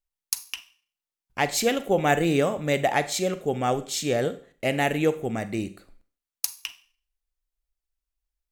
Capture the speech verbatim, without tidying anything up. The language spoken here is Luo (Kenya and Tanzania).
Achiel kuom ariyo med achiel kuom auchiel en ariyo kuom adek.